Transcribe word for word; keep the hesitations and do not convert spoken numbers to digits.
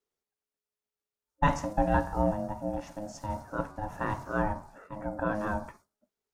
That's a good luck omen. The Englishman said after the fat Arab had gone out.